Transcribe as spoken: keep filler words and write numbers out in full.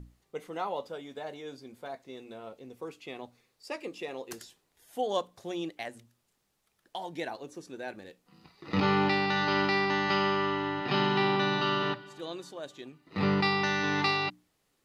But for now, I'll tell you that is, in fact, in uh, in the first channel. Second channel is full up clean as all get out. Let's listen to that a minute. Still on the Celestion.